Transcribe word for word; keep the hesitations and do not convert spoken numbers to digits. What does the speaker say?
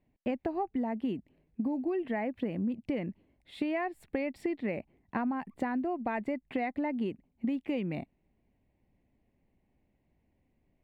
ᱮᱛᱚᱦᱚᱵ ᱞᱟᱹᱜᱤᱫ, Google drive ᱨᱮ ᱢᱤᱫᱴᱟᱝ ᱥᱮᱭᱟᱨ ᱥᱯᱨᱮᱰᱥᱤᱴ ᱨᱮ ᱟᱢᱟᱜ ᱪᱟᱸᱫᱳ ᱵᱟᱡᱮᱴ ᱴᱨᱮᱠ ᱞᱟᱹᱜᱤᱫ ᱨᱤᱠᱟᱹᱭ ᱢᱮ ᱾